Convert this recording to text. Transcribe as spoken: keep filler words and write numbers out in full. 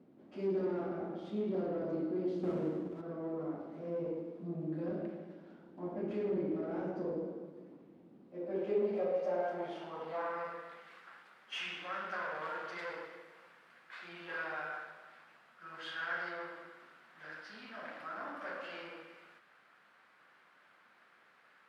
che la sillaba di questa parola è lunga, ma perché l'ho imparato e perché mi è capitato di sfogliare cinquanta volte il rosario latino, ma non perché